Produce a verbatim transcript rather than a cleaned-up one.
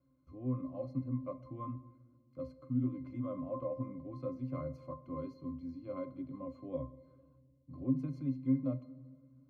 zu hohen Außentemperaturen das kühlere Klima im Auto auch ein großer Sicherheitsfaktor ist und die Sicherheit geht immer vor. Grundsätzlich gilt natürlich,